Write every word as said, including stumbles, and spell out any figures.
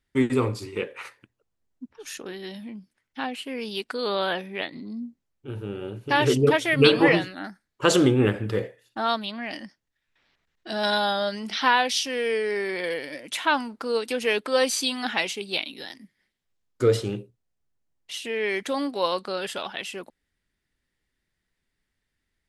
一种职业。不属于，他是一个人，嗯哼，他是他是名人人吗？他是名人，对。然后名人，嗯、他是唱歌，就是歌星还是演员？歌星。是中国歌手还是